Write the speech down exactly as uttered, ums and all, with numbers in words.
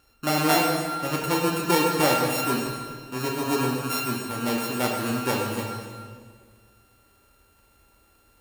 My life, like a total to go to bed and sleep, as if a woman to sleep and make you love you and go.